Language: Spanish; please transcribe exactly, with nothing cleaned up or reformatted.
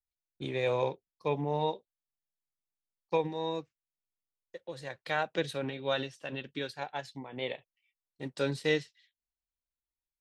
y veo cómo, cómo, eh, o sea, cada persona igual está nerviosa a su manera. Entonces,